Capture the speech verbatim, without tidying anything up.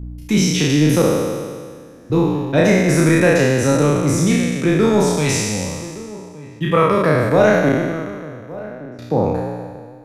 тысяча девятьсот. Ну, один изобретатель мизантроп из МИД придумал Space War. И про то, как в барах... Понг.